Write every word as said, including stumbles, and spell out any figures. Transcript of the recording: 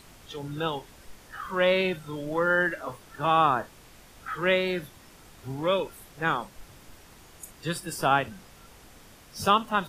spiritual milk. Crave the Word of God. Crave growth. Now, just a side note. Sometimes